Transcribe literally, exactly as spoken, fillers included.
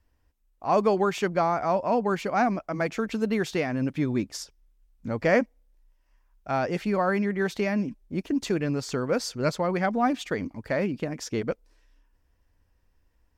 I'll go worship God. I'll, I'll worship. I'm at my Church of the Deer Stand in a few weeks. Okay? Uh, if you are in your deer stand, you can tune in the service. That's why we have live stream. Okay? You can't escape it.